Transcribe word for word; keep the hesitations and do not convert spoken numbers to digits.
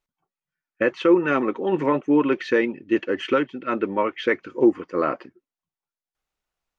Het zou namelijk onverantwoordelijk zijn dit uitsluitend aan de marktsector over te laten.